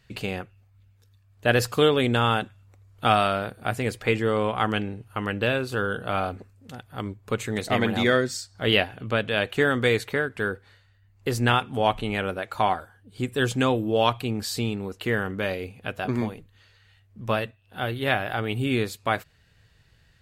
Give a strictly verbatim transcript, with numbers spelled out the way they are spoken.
camp. That is clearly not. Uh, I think it's Pedro Armand Armendez, or uh, I'm butchering his name. Armendariz. Right oh yeah, but uh, Kerim Bey's character is not walking out of that car. He, there's no walking scene with Kerim Bey at that mm-hmm. point. But uh, yeah, I mean, he is by